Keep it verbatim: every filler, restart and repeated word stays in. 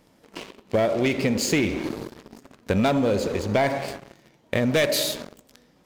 But we can see the numbers is back, and that's